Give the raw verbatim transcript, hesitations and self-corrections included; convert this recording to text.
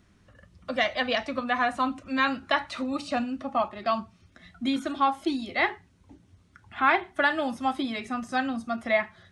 Ok, jeg vet jo ikke om det her er sant, men det er to kjønn på paprikaen. De som har fire her, for det er noen som har fire, ikke sant? Så er det noen som har tre.